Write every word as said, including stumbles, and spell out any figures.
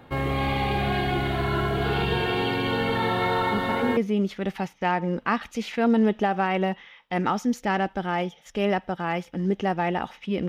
Gesehen, ich würde fast sagen, achtzig Firmen mittlerweile ähm, aus dem Startup-Bereich, Scale-Up-Bereich und mittlerweile auch vier im